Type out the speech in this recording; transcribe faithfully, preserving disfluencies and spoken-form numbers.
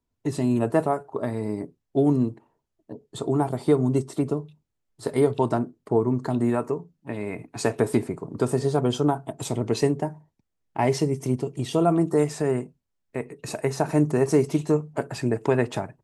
Es en Inglaterra, cu- eh, un, eh, o sea, una región, un distrito, o sea, ellos votan por un candidato eh, o sea, específico. Entonces esa persona eh, se representa a ese distrito y solamente ese, eh, esa, esa gente de ese distrito eh, se les puede echar.